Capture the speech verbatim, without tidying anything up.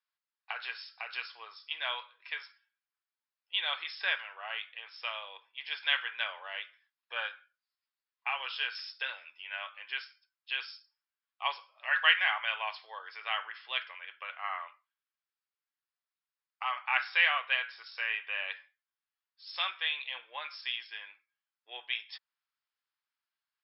I just, I just was, you know, because, you know, he's seven, right? And so you just never know, right? But I was just stunned, you know, and just, just, I was, like right now I'm at a loss for words as I reflect on it, but um, I, I say all that to say that something in one season will be